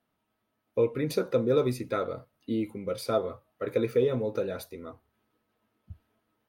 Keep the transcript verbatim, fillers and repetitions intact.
El príncep també la visitava, i hi conversava, perquè li feia molta llàstima.